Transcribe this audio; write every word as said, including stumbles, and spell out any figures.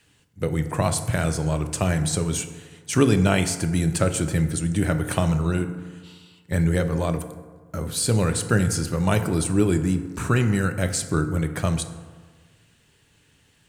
but we've crossed paths a lot of times. So it's it's really nice to be in touch with him because we do have a common root and we have a lot of, of similar experiences. But Michael is really the premier expert when it comes